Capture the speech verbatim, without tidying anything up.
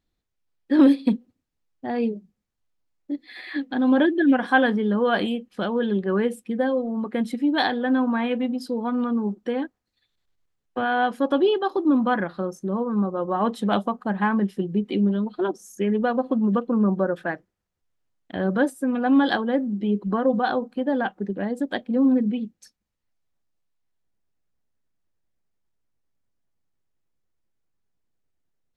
تمام. ايوه. انا مريت بالمرحله دي اللي هو ايه في اول الجواز كده، وما كانش فيه بقى الا انا ومعايا بيبي صغنن وبتاع. ف... فطبيعي باخد من بره خلاص، اللي هو ما ب- بقعدش بقى افكر هعمل في البيت ايه من خلاص، يعني بقى باخد باكل من بره فعلا. آه، بس م- لما الاولاد بيكبروا بقى وكده لا، بتبقى عايزه تاكليهم من البيت.